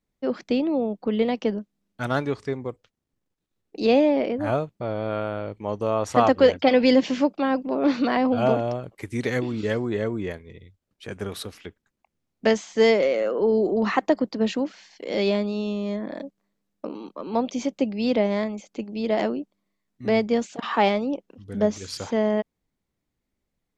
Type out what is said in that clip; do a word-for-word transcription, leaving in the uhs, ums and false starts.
اختين وكلنا كده. انا عندي اختين برضه. ياه، ايه ده؟ اه فالموضوع فانت صعب كو- يعني. كانوا بيلففوك معاك بر- معاهم برضه؟ اه كتير قوي قوي قوي يعني، مش قادر اوصف لك. بس و- وحتى كنت بشوف يعني مامتي ست كبيرة، يعني ست كبيرة قوي، ربنا امم. يديها الصحة يعني. ربنا يديها بس الصح.